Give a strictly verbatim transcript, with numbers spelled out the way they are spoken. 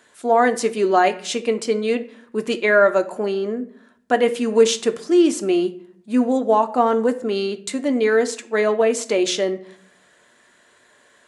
Florence, if you like, she continued, with the air of a queen, but if you wish to please me, you will walk on with me to the nearest railway station